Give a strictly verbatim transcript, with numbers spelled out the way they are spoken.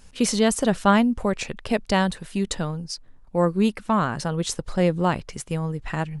She suggested a fine portrait kept down to a few tones, or a Greek vase on which the play of light is the only pattern.